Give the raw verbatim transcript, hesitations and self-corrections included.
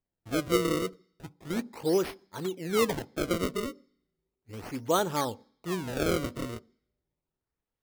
वेगवेगळी कितली खोस आनी उमेद हाडटा नशिबान हांव ती मेळ्ळें म्हाका.